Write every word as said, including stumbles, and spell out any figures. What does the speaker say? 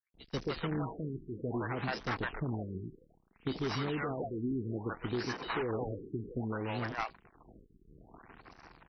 But the plain fact is that he hadn't spent a penny on it. It was no doubt the reason of the prodigious sale of Simpson Lorette.